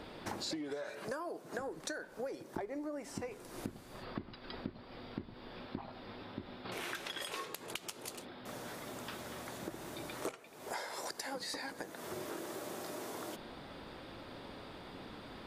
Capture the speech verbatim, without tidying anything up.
See that? No, no, Dirk, wait. I didn't really say... What the hell just happened?